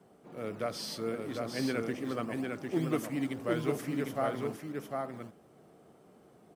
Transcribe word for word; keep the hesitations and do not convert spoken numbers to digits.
Das äh, ist das am Ende natürlich immer, am Ende natürlich unbefriedigend, weil so viele Fragen, so viele Fragen dann